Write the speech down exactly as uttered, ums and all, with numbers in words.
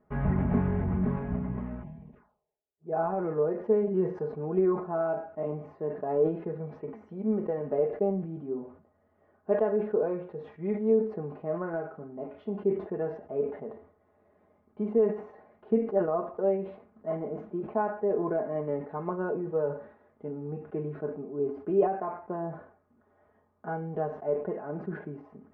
Ja, hallo Leute, hier ist das NoLeopard eins zwei drei vier fünf sechs sieben mit einem weiteren Video. Heute habe ich für euch das Review zum Camera Connection Kit für das iPad. Dieses Kit erlaubt euch, eine S D-Karte oder eine Kamera über den mitgelieferten U S B-Adapter an das iPad anzuschließen.